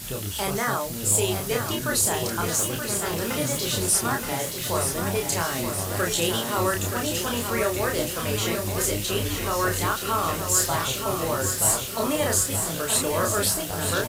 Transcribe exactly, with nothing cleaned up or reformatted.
And now, save fifty percent on the Sleepers Limited Edition Smart Bed for a limited time. For J D Power twenty twenty-three award information, visit j d power dot com slash awards. Only at a Sleep Number store or Sleep Number